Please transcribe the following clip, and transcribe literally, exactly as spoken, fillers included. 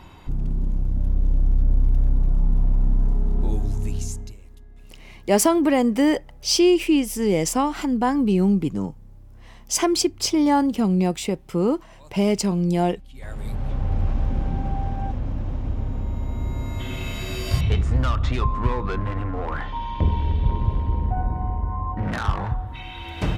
여성 브랜드 시휘즈에서 한방 미용 비누, 삼십칠 년 경력 셰프 배정열 It's not your problem anymore. Now